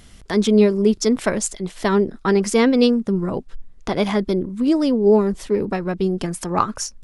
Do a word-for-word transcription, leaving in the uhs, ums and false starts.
The engineer leaped in first and found, on examining the rope, that it had been really worn through by rubbing against the rocks.